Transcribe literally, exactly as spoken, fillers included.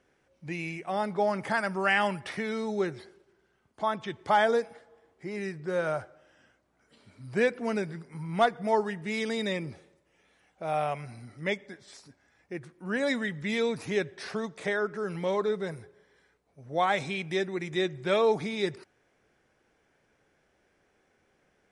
the ongoing kind of round two with Pontius Pilate. He uh, this one is much more revealing and um, make this, it really reveals his true character and motive and why he did what he did, though he had